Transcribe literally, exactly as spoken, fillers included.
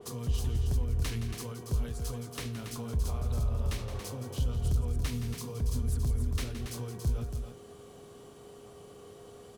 Goldstück, Goldring, Goldpreis, Golddinger, Goldader, Goldschatz, Goldmine, Goldmünze, Goldmedaille, Goldblatt.